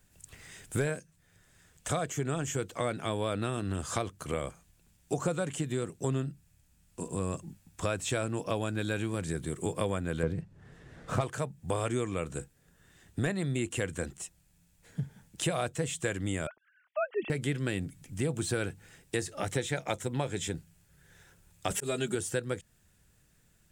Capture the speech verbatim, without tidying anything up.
Ve ta çünan şöt an avanan halkra, o kadar ki diyor onun o, padişahın o avaneleri var ya diyor, o avaneleri halka bağırıyorlardı. Menim mi kerdent ki ateş dermiya, ateşe girmeyin diye bu sefer ateşe atılmak için, atılanı göstermek.